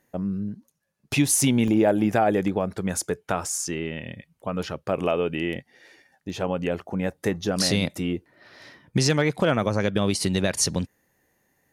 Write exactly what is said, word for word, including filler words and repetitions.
um, più simili all'Italia di quanto mi aspettassi quando ci ha parlato di, diciamo, di alcuni atteggiamenti. Sì. Mi sembra che quella è una cosa che abbiamo visto in diverse puntate